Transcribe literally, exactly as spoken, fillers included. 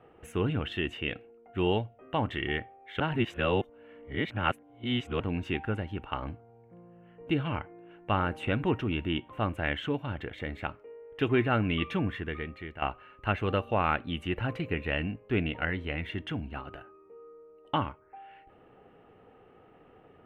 所有事情，如报纸、沙里手、日拿一许多东西搁在一旁。第二，把全部注意力放在说话者身上，这会让你重视的人知道他说的话以及他这个人对你而言是重要的。二，